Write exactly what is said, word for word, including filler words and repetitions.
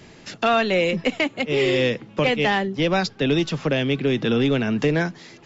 ¡Ole! Eh, porque ¿Qué tal? Llevas, te lo he dicho fuera de micro y te lo digo en antena,